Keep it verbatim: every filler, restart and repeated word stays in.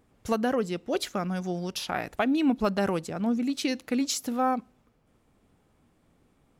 плодородие почвы, оно его улучшает. Помимо плодородия, оно увеличивает количество